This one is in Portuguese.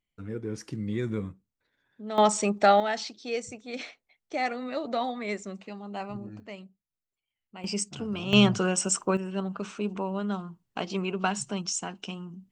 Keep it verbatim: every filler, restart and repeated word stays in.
Meu Deus, que medo. Nossa, então acho que esse que que era o meu dom mesmo, que eu mandava muito Hum. bem. Mas de Ah. instrumentos, essas coisas eu nunca fui boa não. Admiro bastante, sabe, quem